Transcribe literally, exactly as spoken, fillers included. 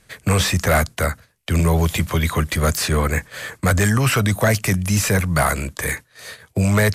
Non si tratta di un nuovo tipo di coltivazione, ma dell'uso di qualche diserbante, un metodo